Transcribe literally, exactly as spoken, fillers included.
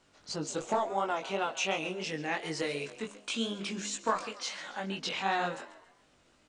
Since the front one I cannot change, and that is a fifteen tooth sprocket, I need to have